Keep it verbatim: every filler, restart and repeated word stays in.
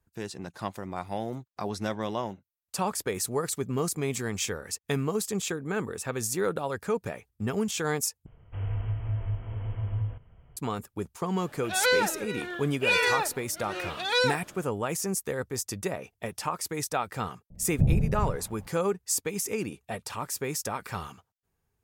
in the comfort of my home, I was never alone. Talkspace works with most major insurers, and most insured members have a zero dollars copay, no insurance month with promo code space eighty when you go to Talkspace dot com. Match with a licensed therapist today at Talkspace dot com. Save eighty dollars with code space eighty at Talkspace dot com.